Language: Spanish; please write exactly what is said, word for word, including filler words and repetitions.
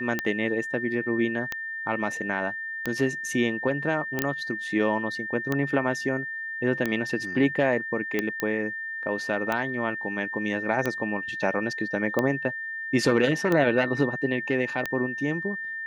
mantener esta bilirrubina almacenada. Entonces, si encuentra una obstrucción o si encuentra una inflamación, eso también nos explica el por qué le puede causar daño al comer comidas grasas como los chicharrones que usted me comenta. Y sobre eso, la verdad, los va a tener que dejar por un tiempo